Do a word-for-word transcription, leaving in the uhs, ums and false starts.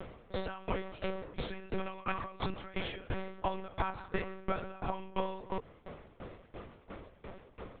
down with everything, no concentration on the past day, but the humble.